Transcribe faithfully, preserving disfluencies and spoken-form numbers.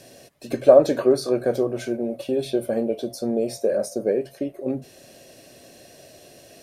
Die geplante größere katholische Kirche verhinderte zunächst der Erste Weltkrieg und